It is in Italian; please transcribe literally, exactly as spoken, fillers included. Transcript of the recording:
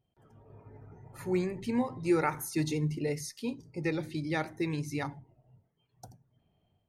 Fu intimo di Orazio Gentileschi e della figlia Artemisia.